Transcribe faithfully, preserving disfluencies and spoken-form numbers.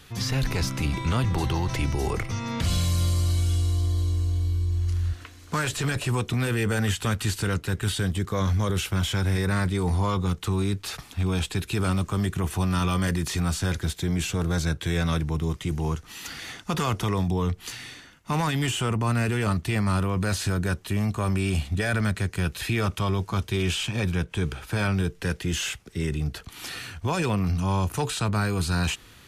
Szerkeszti Nagybodó Tibor. Ma esti meghívottunk nevében is nagy tisztelettel köszöntjük a Marosvásárhelyi Rádió hallgatóit. Jó estét kívánok, a mikrofonnál a Medicina szerkesztő műsor vezetője, Nagybodó Tibor. A tartalomból: a mai műsorban egy olyan témáról beszélgettünk, ami gyermekeket, fiatalokat és egyre több felnőttet is érint. Vajon a fogszabályozás